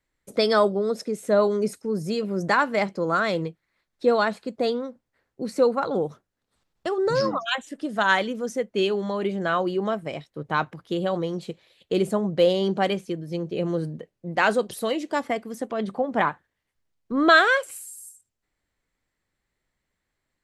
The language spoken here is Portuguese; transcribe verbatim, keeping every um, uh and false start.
Tem alguns que são exclusivos da Vertuline, que eu acho que tem o seu valor. Eu não Justo. acho que vale você ter uma original e uma Vertu, tá? Porque realmente eles são bem parecidos em termos das opções de café que você pode comprar. Mas